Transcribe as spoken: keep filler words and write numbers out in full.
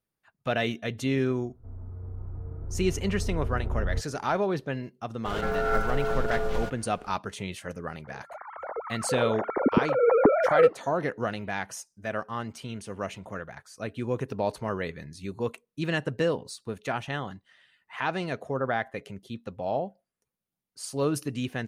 but I, I do see it's interesting with running quarterbacks because I've always been of the mind that a running quarterback opens up opportunities for the running back. And so I try to target running backs that are on teams of rushing quarterbacks. Like you look at the Baltimore Ravens, you look even at the Bills with Josh Allen. Having a quarterback that can keep the ball slows the defense